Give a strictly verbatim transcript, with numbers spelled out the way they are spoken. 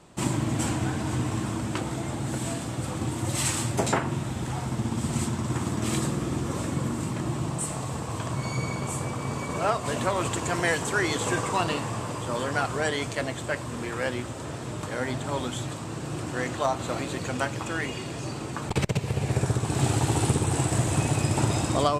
Well, they told us to come here at three. It's two twenty, so they're not ready. Can't expect them to be ready. They already told us three o'clock, so he said come back at three. Hello.